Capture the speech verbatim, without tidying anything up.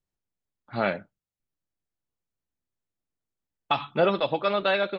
はい。あ、なるほど。他の大学